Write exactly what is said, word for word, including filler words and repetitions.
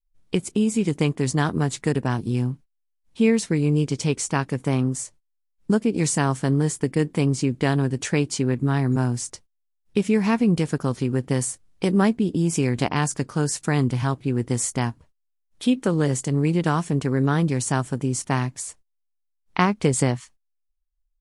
It's easy to think there's not much good about you. Here's where you need to take stock of things. Look at yourself and list the good things you've done or the traits you admire most. If you're having difficulty with this, it might be easier to ask a close friend to help you with this step. Keep the list and read it often to remind yourself of these facts. Act as if.